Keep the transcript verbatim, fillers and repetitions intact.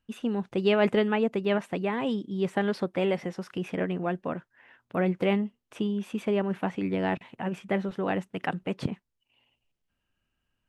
Buenísimo, te lleva, el Tren Maya te lleva hasta allá y, y están los hoteles esos que hicieron igual por, por el tren. Sí, sí sería muy fácil llegar a visitar esos lugares de Campeche.